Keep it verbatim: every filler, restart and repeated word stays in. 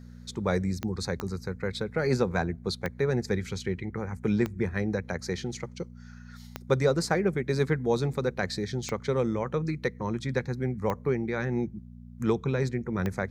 to buy these motorcycles, et cetera, et cetera, is a valid perspective, and it's very frustrating to have to live behind that taxation structure. But the other side of it is, if it wasn't for the taxation structure, a lot of the technology that has been brought to India and localized into manufacturing